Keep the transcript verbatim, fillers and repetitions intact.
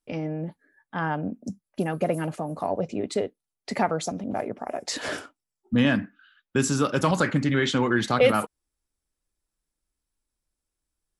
in, um, you know, getting on a phone call with you to, to cover something about your product. Man, this is, it's almost like continuation of what we were just talking it's, about.